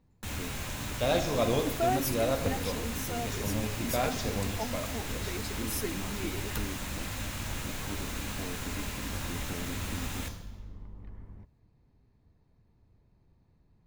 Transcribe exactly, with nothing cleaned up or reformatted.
Cada jugador té una tirada per torn, que es pot modificar segons els paràmetres.